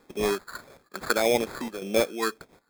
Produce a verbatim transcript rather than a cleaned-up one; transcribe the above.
is, and said, I want to see the network